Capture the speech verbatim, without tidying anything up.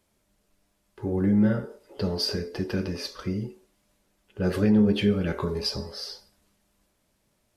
Pour l'humain dans cet état d'esprit, la vraie nourriture est la connaissance.